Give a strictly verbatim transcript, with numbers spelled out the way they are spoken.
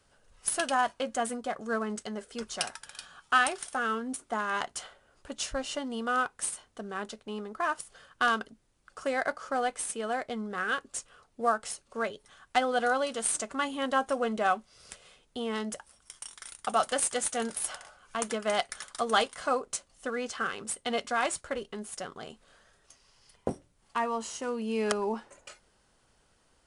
so that it doesn't get ruined in the future. I found that Patricia Nemox, the Magic Name and Crafts, um, clear acrylic sealer in matte works great. I literally just stick my hand out the window and about this distance I give it a light coat three times and it dries pretty instantly. I will show you